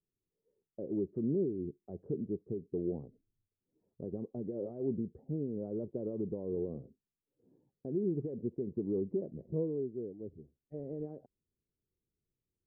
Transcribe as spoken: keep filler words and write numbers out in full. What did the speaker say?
it was for me, I couldn't just take the one. Like I'm, I, got, I would be pained if I left that other dog alone. And these are the kinds of things that really get me. Totally agree. I'm with you. And, and I,